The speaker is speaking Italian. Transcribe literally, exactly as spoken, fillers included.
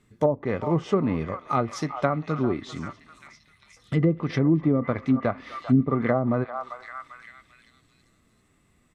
poker rossonero al settantaduesimo. Ed eccoci all'ultima partita in programma